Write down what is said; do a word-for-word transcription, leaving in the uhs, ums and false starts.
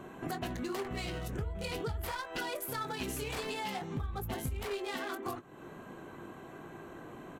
как любишь. Руки, глаза твои самые синие. Мама, спаси меня.